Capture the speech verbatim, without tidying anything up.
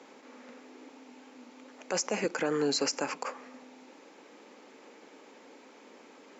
поставь экранную заставку